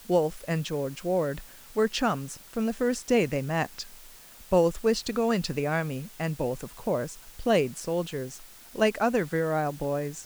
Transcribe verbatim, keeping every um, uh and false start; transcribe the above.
Wolfe and George Ward were chums from the first day they met. Both wished to go into the army, and both, of course, played soldiers, like other virile boys.